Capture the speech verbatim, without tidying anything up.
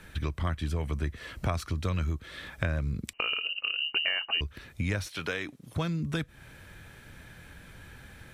political parties over the Paschal Donoghue um, yesterday when they